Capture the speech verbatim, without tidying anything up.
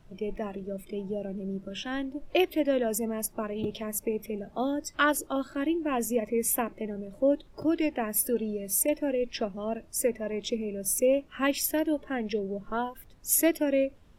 دریافت یا را نمی باشند، ابتدا لازم است برای کسب اطلاعات از آخرین وضعیت ثبت نام خود کد دستوری ستاره چهار ستاره چهل و سه هشتصد و پنجاه و هفت ستاره